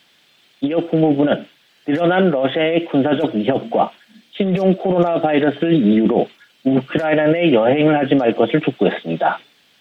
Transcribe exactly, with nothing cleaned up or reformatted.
이어 국무부는 늘어난 러시아의 군사적 위협과 신종 코로나 바이러스를 이유로 우크라이나 내 여행을 하지 말 것을 촉구했습니다.